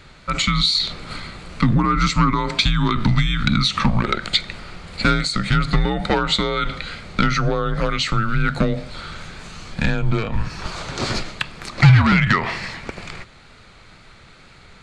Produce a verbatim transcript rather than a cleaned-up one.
matches, but what I just read off to you, I believe, is correct. Okay, so here's the Mopar side. There's your wiring harness for your vehicle, and um, and you're ready to go.